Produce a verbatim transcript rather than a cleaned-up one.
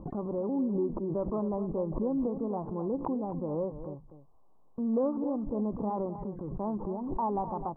sobre un líquido con la intención de que las moléculas de este logren penetrar en su sustancia a la capacidad